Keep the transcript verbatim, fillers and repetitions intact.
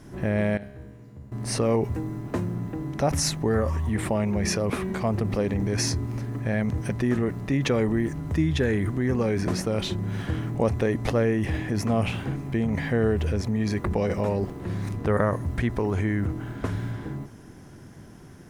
Uh, so that's where you find myself contemplating this. Um, a D J, re- D J realizes that what they play is not being heard as music by all. There are people who